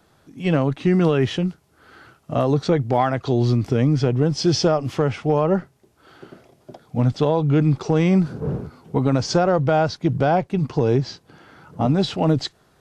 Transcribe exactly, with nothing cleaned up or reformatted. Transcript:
you know, accumulation. Uh, looks like barnacles and things. I'd rinse this out in fresh water. When it's all good and clean, we're going to set our basket back in place. On this one, it's